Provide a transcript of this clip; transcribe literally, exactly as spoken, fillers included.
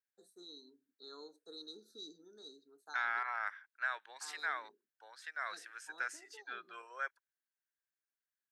Assim, eu treinei firme mesmo, sabe? Ah, não, bom sinal. Aí, bom sinal. Se você tá sentindo certeza. dor, é